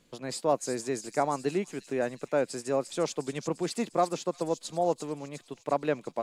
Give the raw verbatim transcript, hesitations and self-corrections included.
Важная ситуация здесь для команды Liquid, и они пытаются сделать все, чтобы не пропустить. Правда, что-то вот с Молотовым у них тут проблемка